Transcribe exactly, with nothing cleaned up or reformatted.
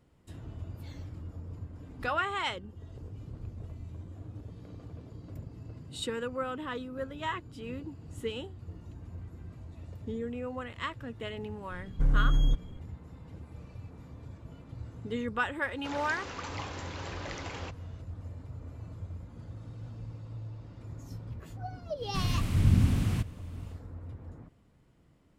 Go ahead. Show the world how you really act, Jude. See? You don't even want to act like that anymore, huh? Does your butt hurt anymore?